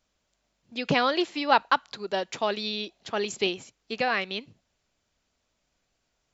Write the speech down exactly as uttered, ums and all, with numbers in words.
you can only fill up up to the trolley trolley space. You get what I mean?